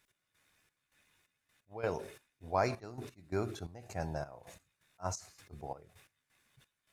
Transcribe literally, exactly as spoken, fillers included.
“Well, why don't you go to Mecca now?” asked the boy.